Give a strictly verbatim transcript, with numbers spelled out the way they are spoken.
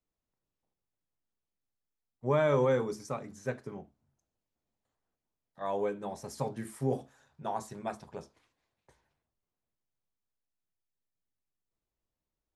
Ouais, ouais, ouais, c'est ça, exactement. Ah ouais, non, ça sort du four. Non, c'est masterclass.